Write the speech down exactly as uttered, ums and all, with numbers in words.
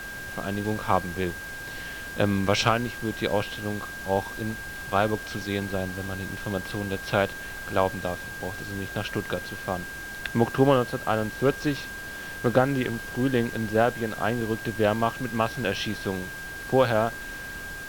Vereinigung haben will. Ähm, wahrscheinlich wird die Ausstellung auch in Freiburg zu sehen sein, wenn man den Informationen der Zeit glauben darf. Ich brauchte also nicht nach Stuttgart zu fahren. Im Oktober neunzehnhunderteinundvierzig begann die im Frühling in Serbien eingerückte Wehrmacht mit Massenerschießungen. Vorher